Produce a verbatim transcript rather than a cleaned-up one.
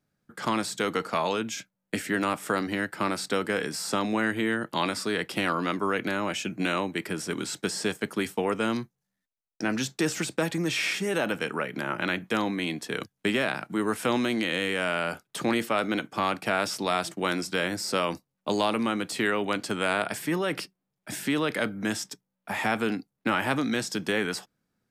Conestoga College. If you're not from here, Conestoga is somewhere here. Honestly, I can't remember right now. I should know because it was specifically for them. And I'm just disrespecting the shit out of it right now, and I don't mean to. But yeah, we were filming a uh, twenty-five minute podcast last Wednesday, so a lot of my material went to that. I feel like I feel like I've missed. I haven't. No, I haven't missed a day this